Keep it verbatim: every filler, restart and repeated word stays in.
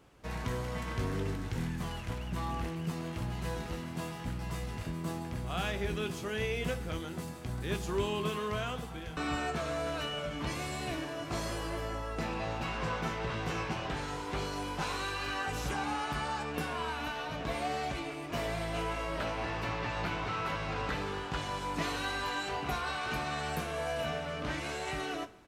I hear the train a-comin', it's rolling around the bend. I shot my baby down by the river.